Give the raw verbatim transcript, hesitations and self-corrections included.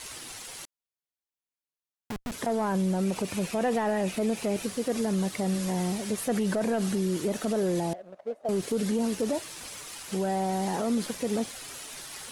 طبعا لما كنت بتفرج على الفيلم بتاع هاري بوتر لما كان لسه بيجرب يركب المدرسة ويطير بيها وكده، وأول ما شفت المشهد